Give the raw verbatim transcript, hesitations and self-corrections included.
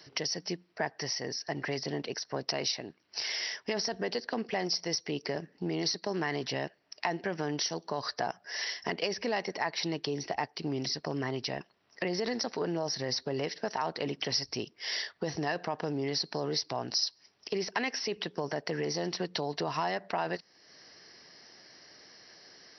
electricity practices and resident exploitation. We have submitted complaints to the Speaker, Municipal Manager, and Provincial Kochta, and escalated action against the acting Municipal Manager. Residents of Oendalsrus were left without electricity, with no proper municipal response. It is unacceptable that the residents were told to hire private